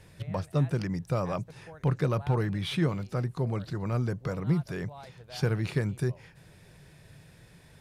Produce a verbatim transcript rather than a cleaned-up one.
bastante limitada, porque la prohibición, tal y como el tribunal le permite ser vigente,